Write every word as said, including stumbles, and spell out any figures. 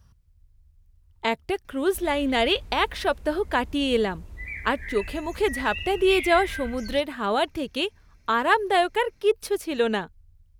একটা ক্রুজ লাইনারে এক সপ্তাহ কাটিয়ে এলাম, আর চোখেমুখে ঝাপটা দিয়ে যাওয়া সমুদ্রের হাওয়ার থেকে আরামদায়ক আর কিচ্ছু ছিল না।